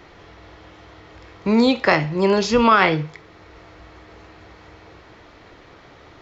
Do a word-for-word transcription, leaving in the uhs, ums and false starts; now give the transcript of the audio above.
ника не нажимай